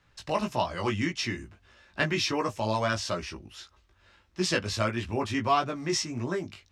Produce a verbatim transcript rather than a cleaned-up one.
Spotify or YouTube, and be sure to follow our socials. This episode is brought to you by The Missing Link.